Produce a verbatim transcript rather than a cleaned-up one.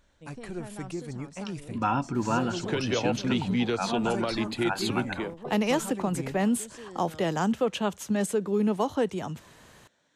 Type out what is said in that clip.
So können wir hoffentlich wieder zur Normalität zurückkehren. Eine erste Konsequenz auf der Landwirtschaftsmesse Grüne Woche, die am